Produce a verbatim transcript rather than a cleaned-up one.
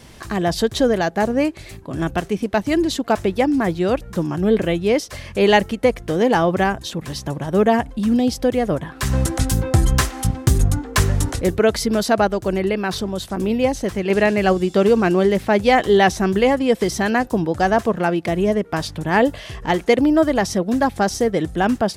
a las ocho de la tarde, con la participación de su capellán mayor, don Manuel Reyes, el arquitecto de la obra, su restauradora y una historiadora. El próximo sábado, con el lema Somos Familia, se celebra en el Auditorio Manuel de Falla la Asamblea Diocesana convocada por la Vicaría de Pastoral al término de la segunda fase del Plan Pastoral